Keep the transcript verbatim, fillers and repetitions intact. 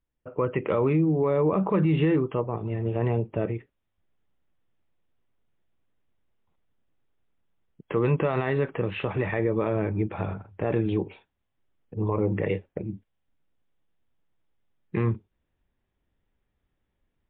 اكواتيك قوي و... واكوا دي جي وطبعا يعني غني عن التعريف. طب انت، انا عايزك ترشح لي حاجه بقى اجيبها تعرف ذوقي المره الجايه. امم